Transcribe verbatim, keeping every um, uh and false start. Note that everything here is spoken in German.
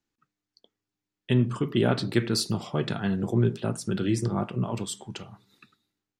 In Prypjat gibt es noch heute einen Rummelplatz mit Riesenrad und Autoscooter.